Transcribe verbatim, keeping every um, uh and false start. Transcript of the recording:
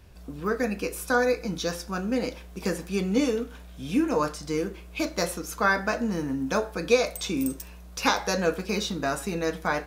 We're going to get started in just one minute, because if you're new, you know what to do. Hit that subscribe button and don't forget to tap that notification bell so you're notified